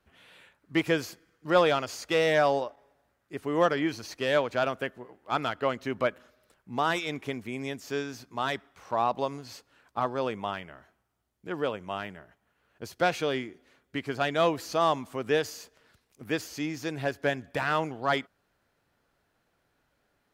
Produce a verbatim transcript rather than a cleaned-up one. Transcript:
Because really on a scale, if we were to use a scale, which I don't think, I'm not going to, but my inconveniences, my problems are really minor. They're really minor, especially because I know some for this, this season has been downright